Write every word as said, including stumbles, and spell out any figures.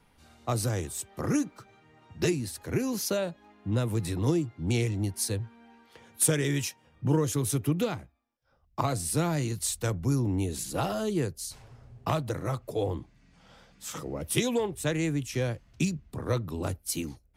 А заяц прыг, да и скрылся на водяной мельнице. Царевич бросился туда, а заяц-то был не заяц, а дракон. Схватил он царевича и проглотил.